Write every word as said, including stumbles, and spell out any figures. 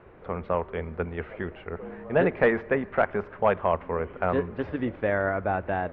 turns out in the near future. In any case, they practice quite hard for it. And just, just to be fair about that,